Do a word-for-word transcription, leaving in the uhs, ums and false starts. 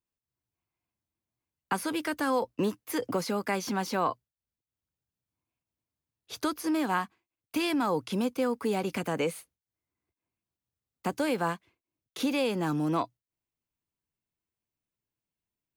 遊び方をみっつご紹介しましょう。ひとつめはテーマを決めておくやり方です。例えば、きれいなもの、